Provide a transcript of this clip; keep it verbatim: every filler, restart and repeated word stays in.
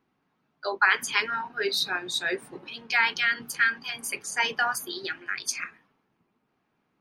老闆請我去上水富興街間餐廳食西多士飲奶茶